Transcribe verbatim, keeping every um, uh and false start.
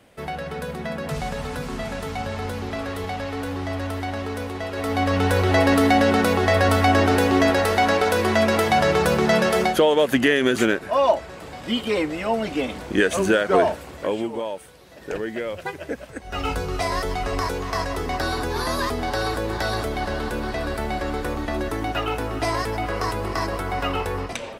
It's all about the game, isn't it? Oh, the game, the only game. Yes, Oval exactly. Golf. Oval sure. Golf. There we go.